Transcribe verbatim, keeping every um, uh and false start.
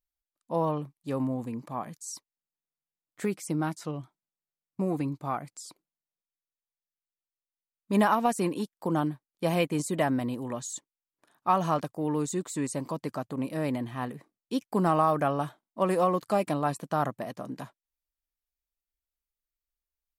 all your moving parts. Trixie Mattel, Moving Parts. Minä avasin ikkunan ja heitin sydämeni ulos. Alhaalta kuului syksyisen kotikatuni öinen häly. Ikkunalaudalla oli ollut kaikenlaista tarpeetonta.